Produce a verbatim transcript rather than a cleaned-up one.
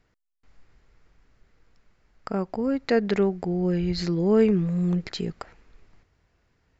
какой то другой злой мультик